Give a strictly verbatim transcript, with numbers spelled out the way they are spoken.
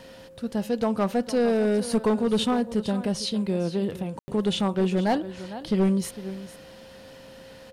Tout à fait. Donc en fait, euh, ce concours de chant était un casting, euh, ré... enfin un concours de chant régional qui réunissait